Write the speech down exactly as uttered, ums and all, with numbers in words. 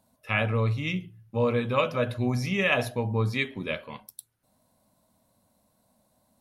طراحی، واردات و توزیع اسباب بازی کودکان